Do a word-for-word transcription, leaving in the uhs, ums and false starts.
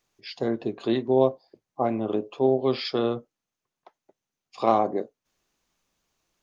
stellte Gregor eine rhetorische Frage.